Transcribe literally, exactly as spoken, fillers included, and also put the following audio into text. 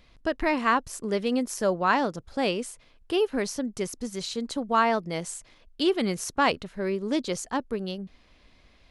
But perhaps living in so wild a place gave her some disposition to wildness, even in spite of her religious upbringing.